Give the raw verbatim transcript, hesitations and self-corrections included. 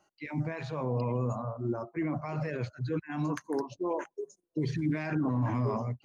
che hanno perso la prima parte della stagione l'anno scorso, quest'inverno